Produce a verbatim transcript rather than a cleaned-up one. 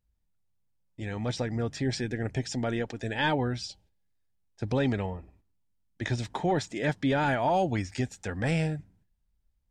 You know, much like Miltier said, they're going to pick somebody up within hours to blame it on. Because, of course, the F B I always gets their man.